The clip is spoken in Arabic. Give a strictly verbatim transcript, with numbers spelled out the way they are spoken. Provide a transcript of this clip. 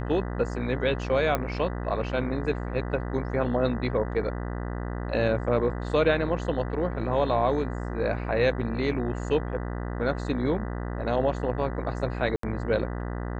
صوت، بس نبعد شويه عن الشط علشان ننزل في حته تكون فيها المايه نظيفه وكده. آه، فباختصار يعني مرسى مطروح اللي هو لو عاوز حياه بالليل والصبح في نفس اليوم، يعني هو مرسى مطروح هيكون احسن حاجه بالنسبه لك.